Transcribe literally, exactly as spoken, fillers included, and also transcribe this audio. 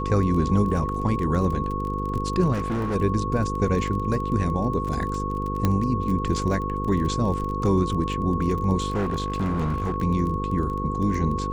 tell you is no doubt quite irrelevant. Still, I feel that it is best that I should let you have all the facts, and leave you to select for yourself those which will be of most service to you in helping you to your conclusions.